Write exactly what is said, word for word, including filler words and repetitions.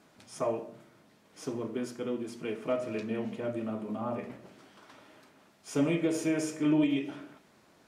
sau să vorbesc rău despre fratele meu chiar din adunare, să nu-i găsesc lui